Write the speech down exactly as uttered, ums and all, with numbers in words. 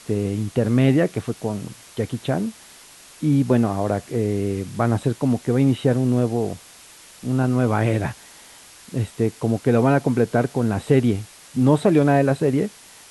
este, intermedia, que fue con Jackie Chan. Y bueno, ahora eh, van a hacer como que va a iniciar un nuevo, una nueva era. Este, como que lo van a completar con la serie. No salió nada de la serie,